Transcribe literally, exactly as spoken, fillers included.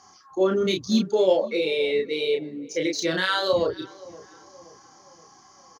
con un equipo eh, de, seleccionado